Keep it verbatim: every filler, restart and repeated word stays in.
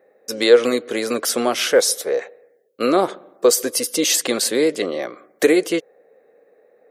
неизбежный признак сумасшествия. Но, по статистическим сведениям, третья